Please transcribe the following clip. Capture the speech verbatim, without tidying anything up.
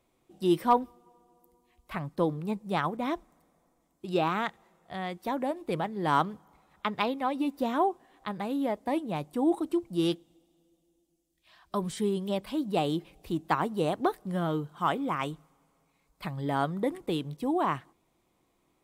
Gì không? Thằng Tùng nhanh nhảu đáp. Dạ, à, cháu đến tìm anh Lợm. Anh ấy nói với cháu, anh ấy tới nhà chú có chút việc. Ông Suy nghe thấy vậy thì tỏ vẻ bất ngờ hỏi lại. Thằng Lợm đến tìm chú à?